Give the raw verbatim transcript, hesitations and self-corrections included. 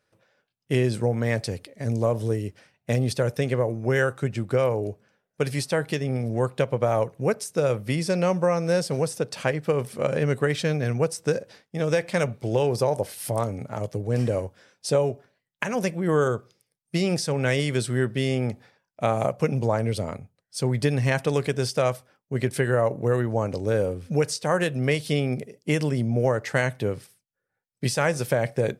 is romantic and lovely, and you start thinking about where could you go. But if you start getting worked up about what's the visa number on this and what's the type of uh, immigration and what's the, you know, that kind of blows all the fun out the window. So I don't think we were being so naive as we were being uh, putting blinders on. So we didn't have to look at this stuff. We could figure out where we wanted to live. What started making Italy more attractive, besides the fact that